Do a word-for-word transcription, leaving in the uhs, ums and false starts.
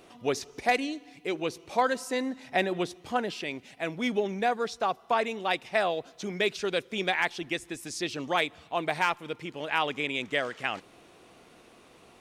was petty, it was partisan, and it was punishing, and we will never stop fighting like hell to make sure that FEMA actually gets this decision right on behalf of the people in Allegheny and Garrett County.